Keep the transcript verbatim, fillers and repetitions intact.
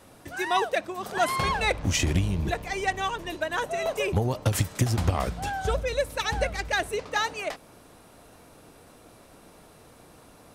انت موتك واخلص منك. وشيرين لك اي نوع من البنات انت؟ ما وقف الكذب بعد. شوفي لسه عندك اكاذيب ثانيه.